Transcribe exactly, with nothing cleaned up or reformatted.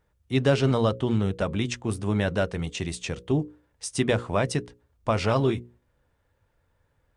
И даже на латунную табличку с двумя датами через черту с тебя хватит, пожалуй.